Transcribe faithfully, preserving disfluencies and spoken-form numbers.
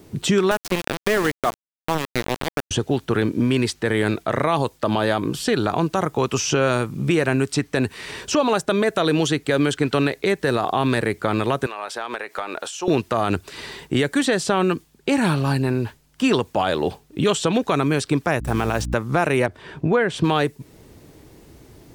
to Latin America on opetus- ja kulttuuriministeriön rahoittama ja sillä on tarkoitus viedä nyt sitten suomalaista metallimusiikkia myöskin tuonne Etelä-Amerikan, latinalaisen Amerikan suuntaan. Ja kyseessä on eräänlainen kilpailu, jossa mukana myöskin päijäthämäläistä väriä. Where's my